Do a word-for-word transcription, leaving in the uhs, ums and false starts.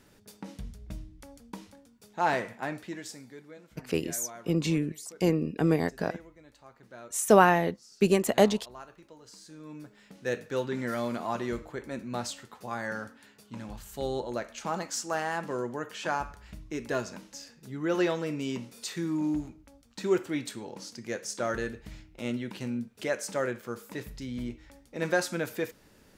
Hi, I'm Peterson Goodwin from face in Jews in America. So I began to educate. A lot of people assume that building your own audio equipment must require, you know, a full electronics lab or a workshop. It doesn't. You really only need two, two or three tools to get started, and you can get started for fifty, an investment of fifty.